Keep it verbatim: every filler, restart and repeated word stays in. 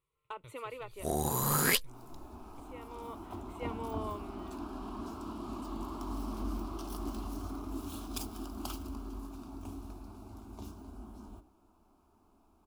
Ah, siamo arrivati a... Siamo... Siamo...